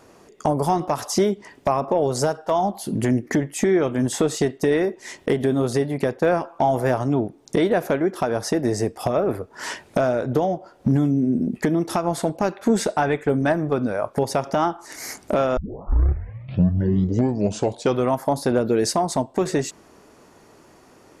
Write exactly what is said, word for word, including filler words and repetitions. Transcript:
en grande partie par rapport aux attentes d'une culture, d'une société et de nos éducateurs envers nous. Et il a fallu traverser des épreuves euh, dont nous, que nous ne traversons pas tous avec le même bonheur. Pour certains, euh, nombreux vont sortir de l'enfance et de l'adolescence en possession